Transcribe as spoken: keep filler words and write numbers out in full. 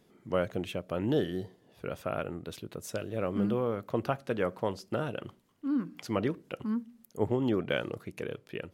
var jag kunde köpa en ny för affären hade slutat sälja dem. Mm. Men då kontaktade jag konstnären mm. som hade gjort den. Mm. Och hon gjorde den och skickade upp igen.